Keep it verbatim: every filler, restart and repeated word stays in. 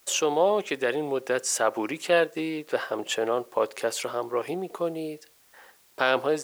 شما که در این مدت صبوری کردید و همچنان پادکست رو همراهی میکنید، پیام‌های